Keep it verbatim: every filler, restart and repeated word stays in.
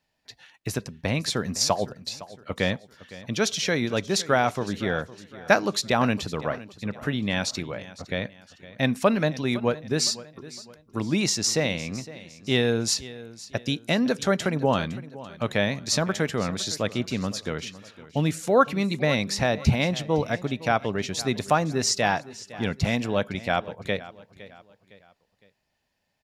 is that the banks are insolvent, okay? And just to show you, like this graph over here, that looks down and to the right in a pretty nasty way, okay? And fundamentally, what this release is saying is at the end of twenty twenty-one, okay, December twenty twenty-one, which is like eighteen months ago, only four community banks had tangible equity capital ratios. So they defined this stat, you know, tangible equity capital, okay?